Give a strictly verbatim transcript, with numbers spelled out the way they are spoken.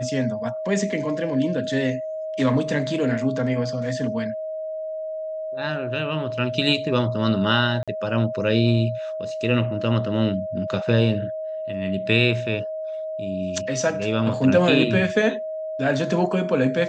diciendo. Va- Puede ser que encontremos lindo, che. Y va muy tranquilo la ruta, amigo, eso, eso es lo bueno. Claro, claro, vamos tranquilito y vamos tomando mate, paramos por ahí, o si quieres nos juntamos a tomar un, un café ahí en, en el I P F y, y de Exacto. ahí Nos vamos juntamos en el tranquilos. I P F. Dale, yo te busco ahí por la I P F.